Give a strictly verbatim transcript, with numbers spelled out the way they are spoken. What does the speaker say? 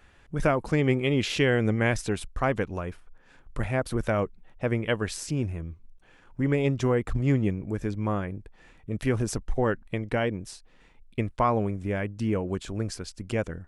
without claiming any share in the Master's private life, perhaps without having ever seen him. We may enjoy communion with his mind and feel his support and guidance in following the ideal which links us together.